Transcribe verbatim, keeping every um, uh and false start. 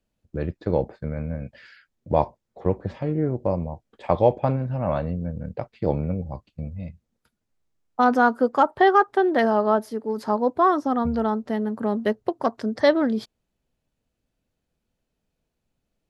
메리트가 없으면은 막 그렇게 살 이유가 막 작업하는 사람 아니면은 딱히 없는 것 같긴 해. 맞아, 그 카페 같은 데 가가지고 작업하는 음. 사람들한테는 그런 맥북 같은 태블릿